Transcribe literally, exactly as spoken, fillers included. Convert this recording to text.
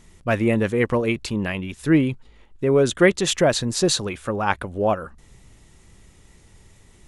By the end of April eighteen ninety-three, there was great distress in Sicily for lack of water.